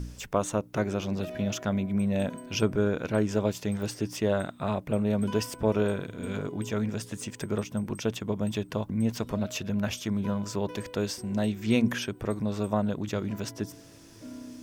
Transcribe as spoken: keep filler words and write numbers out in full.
Ćpasa tak zarządzać pieniążkami gminy, żeby realizować te inwestycje, a planujemy dość spory udział inwestycji w tegorocznym budżecie, bo będzie to nieco ponad siedemnaście milionów złotych. To jest największy prognozowany udział inwestycji